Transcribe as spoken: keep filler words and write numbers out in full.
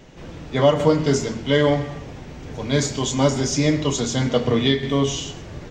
llevar fuentes de empleo con estos más de ciento sesenta proyectos